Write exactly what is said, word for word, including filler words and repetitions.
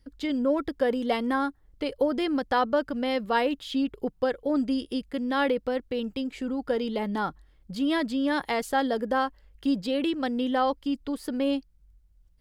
च नोट करी लैन्नां ते ओह्दे मताबक में वाइट शीट उप्पर होंदी इक न्हाड़े पर पेंटिंग शुरू करी लैन्नां जि'यां जि'यां ऐसा लगदा कि जेह्ड़ी मन्नी लाओ कि तुस में